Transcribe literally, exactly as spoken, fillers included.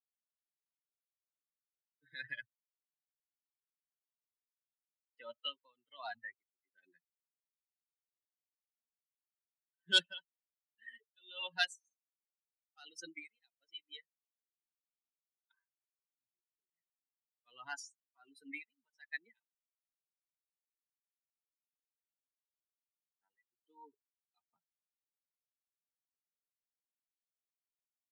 Coto kontro ada gitu di sana. Kalau khas Palu sendiri apa sih dia? Kalau khas Palu sendiri masakannya apa? Salep itu apa?